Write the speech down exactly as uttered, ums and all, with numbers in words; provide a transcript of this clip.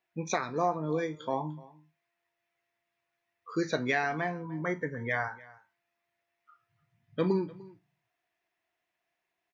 มึงสามรอบนะเว้ยท้องคือสัญญาแม่งไม่เป็นสัญญาแล้วมึง